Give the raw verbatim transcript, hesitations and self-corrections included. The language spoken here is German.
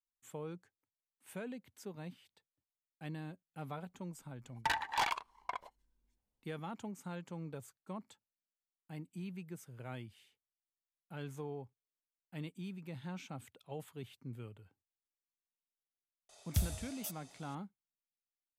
Volk völlig zu Recht eine Erwartungshaltung. Die Erwartungshaltung, dass Gott ein ewiges Reich, also eine ewige Herrschaft aufrichten würde. Und natürlich war klar,